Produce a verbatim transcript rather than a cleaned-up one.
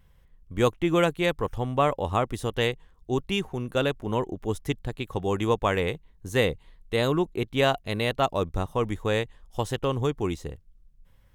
ব্যক্তিগৰাকীয়ে প্ৰথমবাৰ অহাৰ পিছতে অতি সোনকালে পুনৰ উপস্থিত থাকি খবৰ দিব পাৰে যে তেওঁলোক এতিয়া এনে এটা অভ্যাসৰ বিষয়ে সচেতন হৈ পৰিছে।